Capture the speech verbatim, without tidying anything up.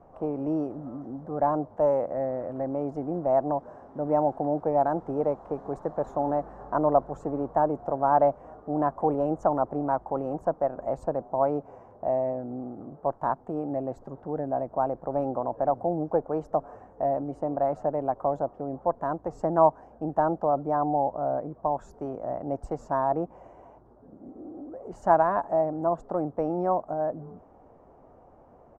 che lì durante eh, le mesi d'inverno dobbiamo comunque garantire che queste persone hanno la possibilità di trovare un'accoglienza, una prima accoglienza per essere poi ehm, portati nelle strutture dalle quali provengono, però comunque questo eh, mi sembra essere la cosa più importante, se no intanto abbiamo eh, i posti eh, necessari. Sarà eh, nostro impegno eh,